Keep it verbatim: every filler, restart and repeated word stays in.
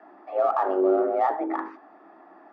A ninguna unidad de casa.